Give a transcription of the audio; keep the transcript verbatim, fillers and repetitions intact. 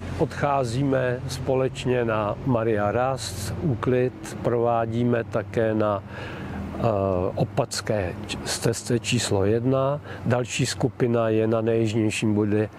Odcházíme společně na Maria Ras, úklid, provádíme také na Opatské stezce číslo jedna. Další skupina je na nejjižnějším bodě